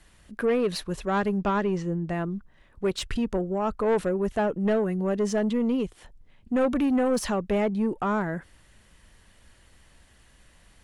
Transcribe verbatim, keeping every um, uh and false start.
graves with rotting bodies in them, which people walk over without knowing what is underneath. Nobody knows how bad you are.